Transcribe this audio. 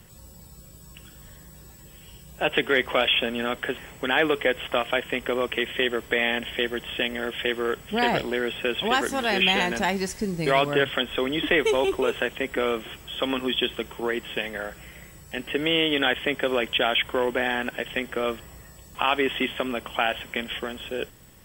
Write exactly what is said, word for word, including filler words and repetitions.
That's a great question, you know, because when I look at stuff, I think of, okay, favorite band, favorite singer, favorite right. favorite lyricist, well, favorite that's what musician. I meant. I just couldn't think of They're all word. different. So when you say vocalist, I think of someone who's just a great singer. And to me, you know, I think of like Josh Groban. I think of obviously some of the classic influences.